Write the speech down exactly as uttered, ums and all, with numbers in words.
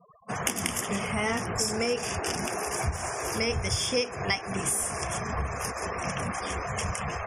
you have to make make the shape like this.